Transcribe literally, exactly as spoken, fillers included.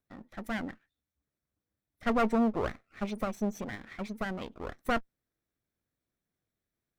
嗯，他在哪？他在中国还是在新西兰还是在美国？在